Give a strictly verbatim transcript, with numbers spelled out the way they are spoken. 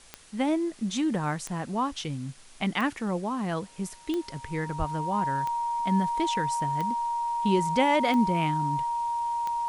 Then Judar sat watching, and after a while his feet appeared above the water, and the fisher said, "He is dead and damned."